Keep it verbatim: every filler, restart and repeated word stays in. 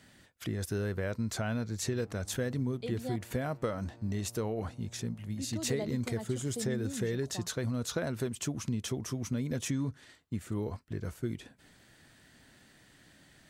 Flere steder i verden tegner det til, at der tværtimod bliver født færre børn næste år. I eksempelvis Italien kan fødselstallet falde til tre hundrede og treoghalvfems tusind i to tusind og enogtyve. I fjor blev der født